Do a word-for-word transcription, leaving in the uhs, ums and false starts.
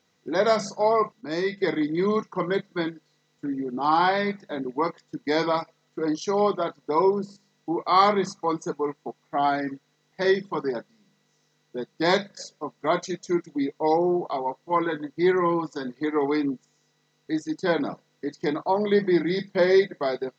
Let us all make a renewed commitment to unite and work together to ensure that those who are responsible for crime pay for their deeds. The debt of gratitude we owe our fallen heroes and heroines is eternal. It can only be repaid by the